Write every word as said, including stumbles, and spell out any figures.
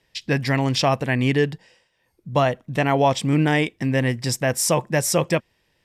the adrenaline shot that I needed. But then I watched Moon Knight, and then it just that soaked that soaked up